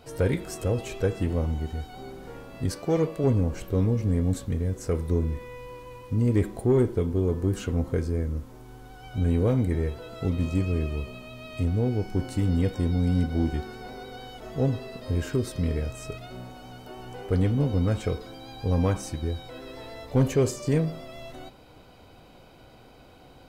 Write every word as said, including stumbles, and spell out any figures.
Старик стал читать Евангелие и скоро понял, что нужно ему смиряться в доме. Нелегко это было бывшему хозяину, но Евангелие убедило его. Иного пути нет ему и не будет. Он решил смиряться. Понемногу начал ломать себя. Кончилось тем,